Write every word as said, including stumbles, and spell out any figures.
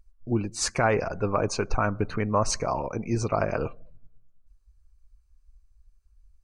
Ulitskaya divides her time between Moscow and Israel.